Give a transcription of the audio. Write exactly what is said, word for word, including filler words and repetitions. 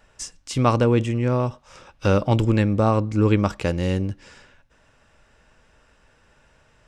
Tim Hardaway Junior, euh, Andrew Nembhard, Lauri Markkanen,